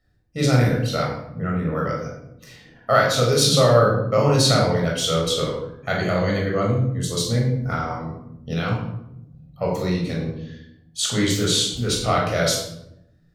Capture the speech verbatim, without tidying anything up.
He's not here, so we don't need to worry about that. All right, so this is our bonus Halloween episode. So happy Halloween, everybody who's listening. Um, you know, hopefully you can squeeze this this podcast